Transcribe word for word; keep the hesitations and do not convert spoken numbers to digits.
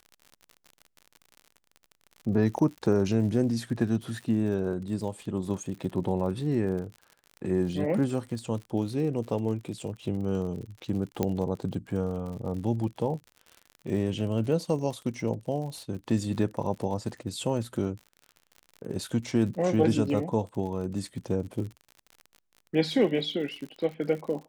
Ben écoute, euh, j'aime bien discuter de tout ce qui est, euh, disons, philosophique et tout dans la vie. euh, et j'ai Ouais. plusieurs questions à te poser, notamment une question qui me, qui me tourne dans la tête depuis un, un beau bout de temps. Et j'aimerais bien savoir ce que tu en penses, tes idées par rapport à cette question. Est-ce que, est-ce que tu es, Ouais, tu es vas-y, déjà dis-moi. d'accord pour euh, discuter un peu? Bien sûr, bien sûr, je suis tout à fait d'accord.